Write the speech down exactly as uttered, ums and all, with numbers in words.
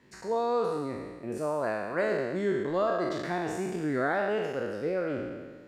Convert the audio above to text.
It's closed, and, you, and it's all that red, weird blood that you kind of see through your eyelids, but it's very